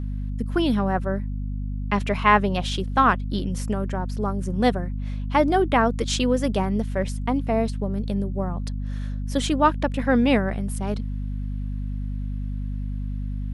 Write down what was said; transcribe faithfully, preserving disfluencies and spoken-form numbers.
The queen, however, after having, as she thought, eaten Snowdrop's lungs and liver, had no doubt that she was again the first and fairest woman in the world. So she walked up to her mirror and said,